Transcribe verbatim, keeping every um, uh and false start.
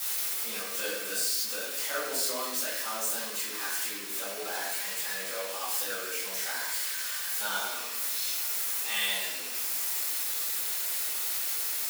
you know, the, the, the terrible storms that cause them to have to double back and kind of go off their original track. Um, and